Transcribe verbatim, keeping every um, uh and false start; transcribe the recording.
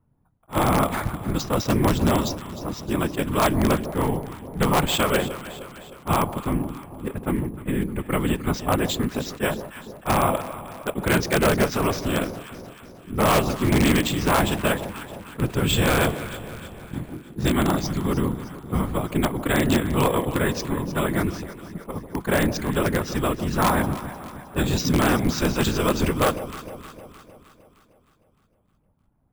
A dostal jsem možnost vlastně letět vládní letkou do Varšavy a potom je tam i doprovodit na sváteční cestě. A ta ukrajinská delegace vlastně byla zatím můj největší zážitek, protože zejména z důvodu války na Ukrajině bylo o ukrajinskou delegaci, o ukrajinskou delegaci velký zájem. Takže jsme museli zařizovat zhruba